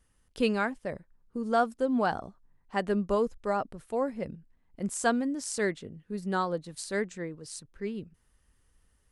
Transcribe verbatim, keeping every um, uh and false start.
King Arthur, who loved them well, had them both brought before him, and summoned the surgeon whose knowledge of surgery was supreme.